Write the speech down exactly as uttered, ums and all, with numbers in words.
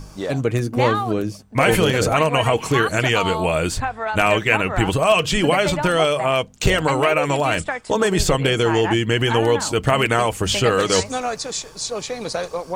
Yeah. And, but his glove now, was... My feeling is I don't know how clear any of it was. Now, again, people say, oh, gee, why isn't there a, a camera right on the line? Well, maybe someday there will be. Maybe in the world... Probably now, for sure. No, no, it's so, so Seamus. I,